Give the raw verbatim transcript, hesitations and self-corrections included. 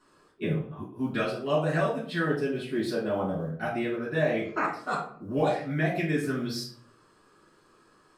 You know, who, who doesn't love the health insurance industry? Said no one ever. At the end of the day, what mechanisms